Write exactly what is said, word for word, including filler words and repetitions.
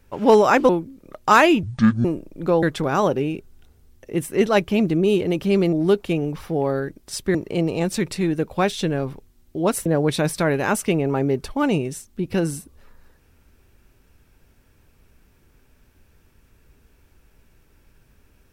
Well, I I didn't go spirituality. It's it like came to me, and it came in looking for spirit in answer to the question of what's, you know, which I started asking in my mid twenties, because